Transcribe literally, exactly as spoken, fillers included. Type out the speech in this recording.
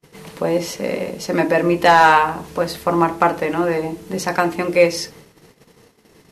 pues eh, se me permita pues formar parte, ¿no? de, de esa canción que es